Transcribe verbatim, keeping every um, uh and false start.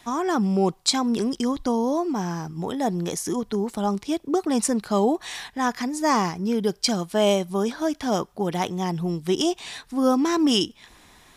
Đó là một trong những yếu tố mà mỗi lần nghệ sĩ ưu tú Phó Long Thiết bước lên sân khấu là khán giả như được trở về với hơi thở của đại ngàn hùng vĩ, vừa ma mị,